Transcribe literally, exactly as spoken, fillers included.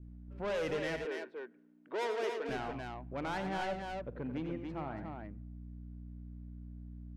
prayed and answered, "Go away for now, when I have a convenient time."